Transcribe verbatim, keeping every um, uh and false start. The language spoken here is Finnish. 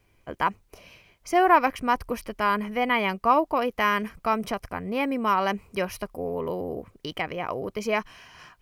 Seuraavaksi matkustetaan Venäjän kaukoitään Kamtšatkan niemimaalle, josta kuuluu ikäviä uutisia.